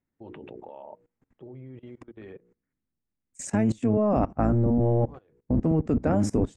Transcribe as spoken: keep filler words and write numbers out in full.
こととか、どういう理由で？最初は、あの、はい。もともとダンスをし